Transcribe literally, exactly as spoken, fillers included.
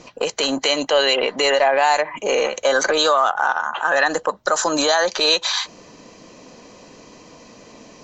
este intento de, de dragar eh, el río a, a grandes profundidades que